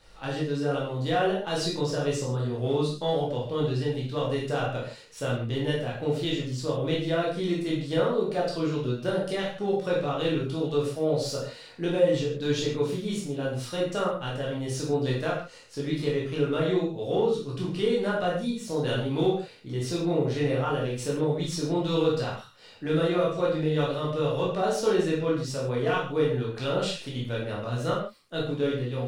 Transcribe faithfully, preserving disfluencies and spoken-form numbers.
A G deux R la mondiale a su conserver son maillot rose en remportant une deuxième victoire d'étape. Sam Bennett a confié jeudi soir aux médias qu'il était bien aux quatre jours de Dunkerque pour préparer le Tour de France. Le Belge de chez Cofidis, Milan Fretin, a terminé second de l'étape. Celui qui avait pris le maillot rose au Touquet n'a pas dit son dernier mot. Il est second au général avec seulement huit secondes de retard. Le maillot à poids du meilleur grimpeur repasse sur les épaules du Savoyard Gwen Leclinch, Philippe Wagner-Bazin. Un coup d'œil d'ailleurs